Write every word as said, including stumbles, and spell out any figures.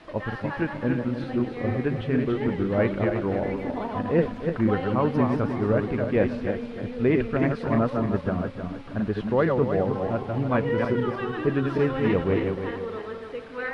of a secret entrance to a hidden chamber to the right after all. And if we were housing some erratic guest who played pranks on us in the dark and destroyed the wall, that he might listen hidden safely away.